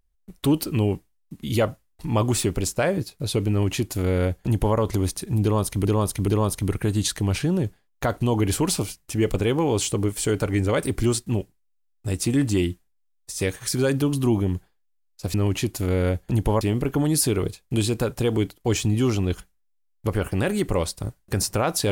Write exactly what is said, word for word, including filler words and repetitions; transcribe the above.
тут, ну, я могу себе представить, особенно учитывая неповоротливость нидерландской, нидерландской, нидерландской бюрократической машины, как много ресурсов тебе потребовалось, чтобы все это организовать, и плюс, ну, найти людей, всех их связать друг с другом, особенно учитывая неповоротливость, прокоммуницировать. То есть это требует очень недюжинных, во-первых, энергии просто, концентрации,